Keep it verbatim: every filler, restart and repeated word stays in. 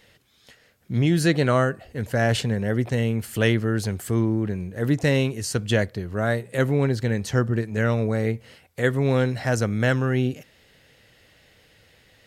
Music and art and fashion and everything, flavors and food and everything is subjective, right? Everyone is going to interpret it in their own way. Everyone has a memory.